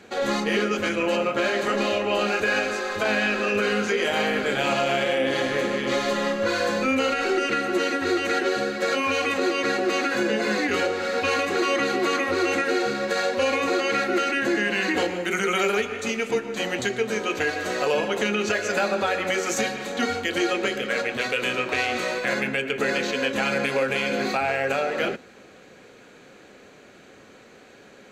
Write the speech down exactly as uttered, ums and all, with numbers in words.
Hear the fiddle wanna beg for more, wanna dance, man, Louisiana tonight. eighteen or fourteen, we took a little trip along McConnell Jackson down the mighty Mississippi. Took a little bacon and we took a little bean, and we met the British in the town of New Orleans. We fired our gun.